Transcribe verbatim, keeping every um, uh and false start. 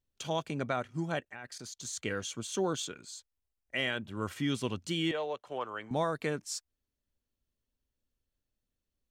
talking about who had access to scarce resources and the refusal to deal, cornering markets.